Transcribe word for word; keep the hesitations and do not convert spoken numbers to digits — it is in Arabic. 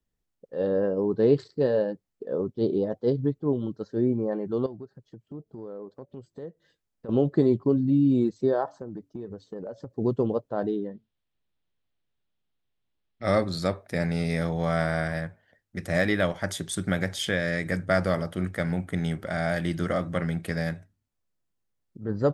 آه وتاريخ آه وت- يعني تاريخ بيكتبوا منتصرين، يعني لولا وجود حتشبسوت و- وتحتمسبات كان ممكن يكون ليه سيرة أحسن بكتير، بس للأسف وجودهم غطى عليه يعني. اه بالظبط، يعني هو بيتهيألي لو حتشبسوت ما جاتش جت بعده على طول كان ممكن يبقى ليه دور أكبر من كده يعني. بالظبط.